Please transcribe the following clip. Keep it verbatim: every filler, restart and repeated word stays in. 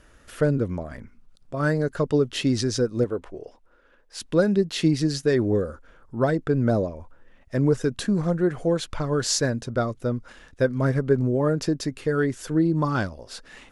Friend of mine, buying a couple of cheeses at Liverpool. Splendid cheeses they were, ripe and mellow, and with a two hundred horsepower scent about them that might have been warranted to carry three miles,